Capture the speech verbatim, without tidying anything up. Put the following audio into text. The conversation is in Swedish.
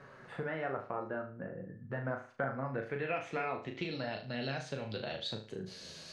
för mig i alla fall den, den mest spännande. För det rasslar alltid till när jag, när jag läser om det där. Så att